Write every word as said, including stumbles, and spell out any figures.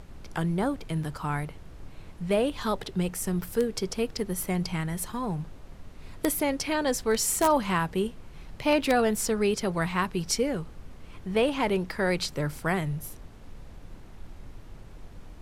a note in the card. They helped make some food to take to the Santanas' home. The Santanas were so happy. Pedro and Sarita were happy too. They had encouraged their friends.